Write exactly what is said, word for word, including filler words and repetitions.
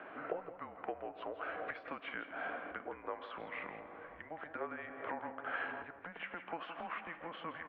On był pomocą, w istocie on nam służył. I mówi dalej prorok, nie byliśmy posłuszni głosowi